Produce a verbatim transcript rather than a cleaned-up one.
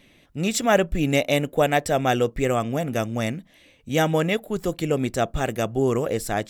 Ng'ich mar pi ne en kwan atamalo piero ang'wen gang'wen, yamo ne kutho kilomita apar gaboro e sa